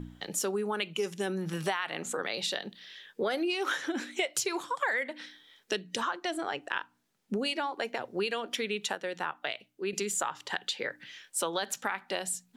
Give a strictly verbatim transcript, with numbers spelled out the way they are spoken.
And so we want to give them that information. When you hit too hard, the dog doesn't like that. We don't like that. We don't treat each other that way. We do soft touch here. So let's practice.